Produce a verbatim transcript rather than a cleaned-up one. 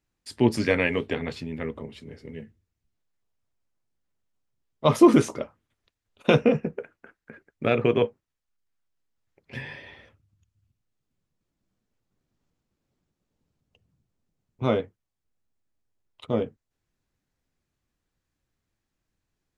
スポーツじゃないのって話になるかもしれないですよね。あ、そうですか。なるほど。はい。はい。